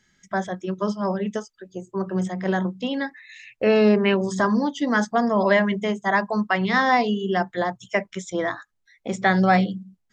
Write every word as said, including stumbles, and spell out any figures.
pasatiempos favoritos porque es como que me saca la rutina. Eh, me gusta mucho y más cuando obviamente estar acompañada y la plática que se da estando ahí.